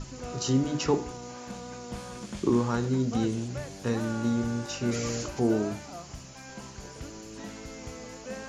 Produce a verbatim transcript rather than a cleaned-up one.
Jimmy Chok, Rohani Din, and Lim Cheng Hoe.